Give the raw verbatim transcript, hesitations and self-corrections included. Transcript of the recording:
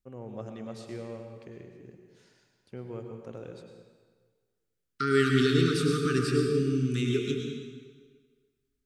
Bueno, más animación, ¿qué, qué me puedes contar de eso? A ver, a mí la animación me pareció un medio